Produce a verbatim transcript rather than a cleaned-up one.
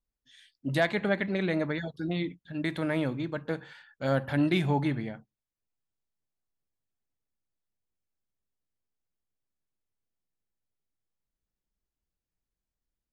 Jacket वैकेट नहीं लेंगे भैया, उतनी ठंडी तो नहीं होगी, बट ठंडी होगी भैया।